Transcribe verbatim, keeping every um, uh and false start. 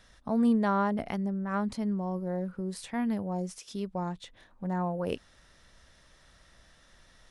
Only Nod and the mountain mulgar, whose turn it was to keep watch, were now awake.